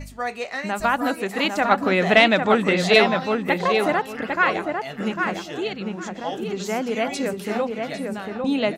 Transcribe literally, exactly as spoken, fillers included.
Navadno se srečava, ko je vreme bolj deževno, bolj deževno. Takrat se rad sprehaja, nekaj štiri, nekaj deželi rečejo celo, milec.